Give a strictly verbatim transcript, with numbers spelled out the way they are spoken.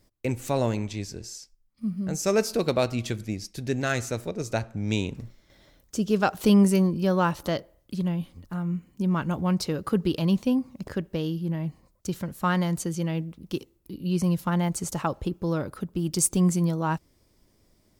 in following Jesus. Mm-hmm. And so let's talk about each of these. To deny self, what does that mean? To give up things in your life that, you know, um, you might not want to. It could be anything. It could be, you know, different finances, you know, get, using your finances to help people, or it could be just things in your life